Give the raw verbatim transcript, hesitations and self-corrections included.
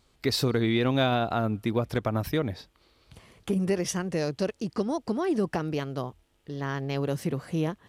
que sobrevivieron a, a antiguas trepanaciones. Qué interesante, doctor. ¿Y cómo, cómo ha ido cambiando la neurocirugía